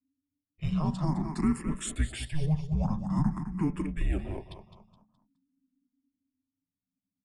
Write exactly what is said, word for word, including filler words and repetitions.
Hy hat hat in treflik stik stjoerd oan in burger dat er dien hat.